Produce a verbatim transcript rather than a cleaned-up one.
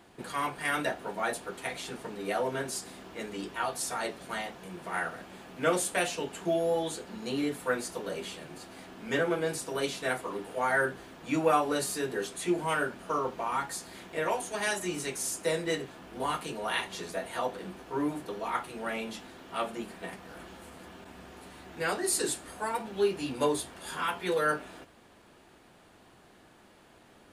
compound that provides protection from the elements in the outside plant environment. No special tools needed for installations. Minimum installation effort required. U L listed, there's two hundred per box, and it also has these extended locking latches that help improve the locking range of the connector. Now this is probably the most popular